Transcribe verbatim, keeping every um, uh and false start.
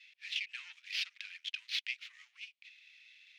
As you know, they sometimes don't speak for a week.